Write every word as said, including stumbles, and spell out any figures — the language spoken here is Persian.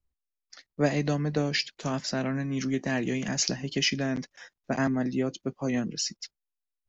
و ادامه داشت تا افسران نیروی دریایی اسلحه کشیدند و عملیات به پایان رسید.